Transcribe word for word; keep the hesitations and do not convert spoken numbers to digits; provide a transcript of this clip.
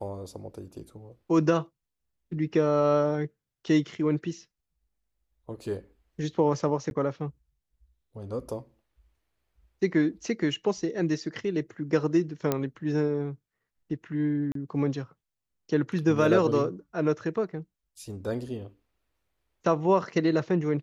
euh, sa mentalité et tout. Ouais. Oda, celui qui a, qui a écrit One Piece. Ok, Juste pour savoir c'est quoi la fin. why not, hein? Tu sais que, tu sais que je pense que c'est un des secrets les plus gardés, de- enfin les plus, euh, les plus, comment dire, qui a le plus de Mal valeur abri. dans- à notre époque. Hein. C'est une dinguerie, hein. Savoir quelle est la fin du One